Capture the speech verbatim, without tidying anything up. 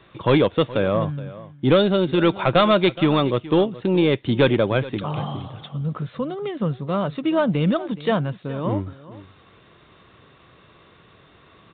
거의 없었어요. 음. 이런 선수를 과감하게 기용한 것도 승리의 비결이라고 할 수 있겠습니다. 아, 저는 그 손흥민 선수가 수비가 한 네 명 붙지 않았어요. 음.